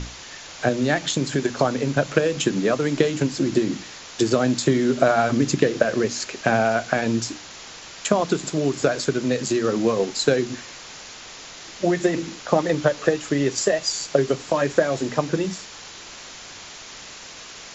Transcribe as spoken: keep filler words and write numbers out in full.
And the action through the Climate Impact Pledge and the other engagements that we do, designed to uh, mitigate that risk uh, and chart us towards that sort of net zero world. So with the Climate Impact Pledge, we assess over five thousand companies